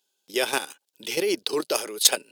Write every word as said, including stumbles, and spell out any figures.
यहाँ धेरै धूर्तहरू छन्।